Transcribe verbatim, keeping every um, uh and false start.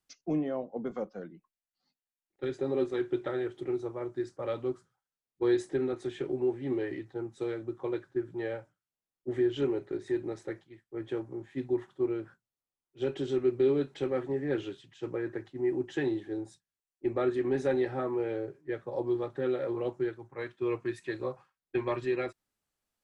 Unią Obywateli? To jest ten rodzaj pytania, w którym zawarty jest paradoks, bo jest tym, na co się umówimy i tym, co jakby kolektywnie uwierzymy. To jest jedna z takich, powiedziałbym, figur, w których rzeczy, żeby były, trzeba w nie wierzyć i trzeba je takimi uczynić, więc im bardziej my zaniechamy jako obywatele Europy, jako projektu europejskiego, tym bardziej raz